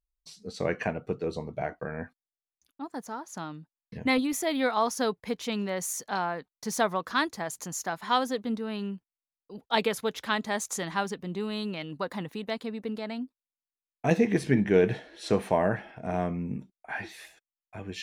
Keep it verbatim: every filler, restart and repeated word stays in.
So I kind of put those on the back burner. Oh, that's awesome. Yeah. Now, you said you're also pitching this uh, to several contests and stuff. How has it been doing? w- I guess which contests and how's it been doing and what kind of feedback have you been getting? I think it's been good so far. Um, I I was